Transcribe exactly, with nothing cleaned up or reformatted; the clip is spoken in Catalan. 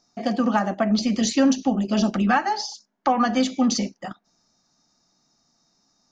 atorgada per institucions públiques o privades pel mateix concepte.